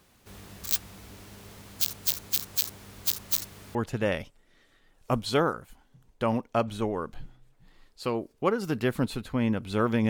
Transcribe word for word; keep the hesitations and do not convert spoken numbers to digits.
For today, observe, don't absorb. So what is the difference between observing